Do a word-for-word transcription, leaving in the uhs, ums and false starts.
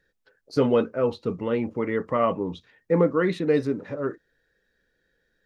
someone else to blame for their problems. Immigration isn't hurt